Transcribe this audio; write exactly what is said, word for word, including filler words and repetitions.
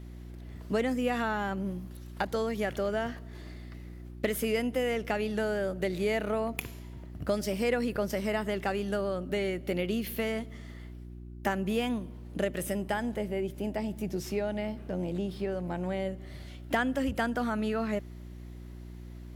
Buenos días a, a todos y a todas. Presidente del Cabildo del Hierro, consejeros y consejeras del Cabildo de Tenerife, también representantes de distintas instituciones, don Eligio, don Manuel, tantos y tantos amigos.